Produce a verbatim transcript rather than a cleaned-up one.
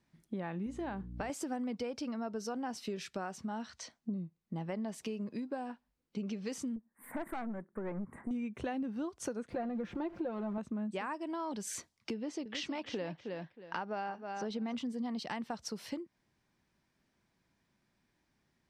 Ja, Lisa. Weißt du, wann mir Dating immer besonders viel Spaß macht? Nee. Na, wenn das Gegenüber den gewissen Pfeffer mitbringt. Die kleine Würze, das kleine Geschmäckle, oder was meinst du? Ja, genau, das gewisse, gewisse Geschmäckle. Geschmäckle. Aber, Aber solche Menschen sind ja nicht einfach zu finden.